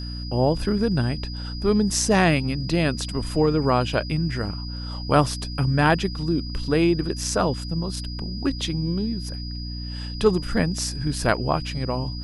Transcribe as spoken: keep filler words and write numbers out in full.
All through the night, the women sang and danced before the Raja Indra, whilst a magic lute played of itself the most bewitching music, till the prince, who sat watching it all,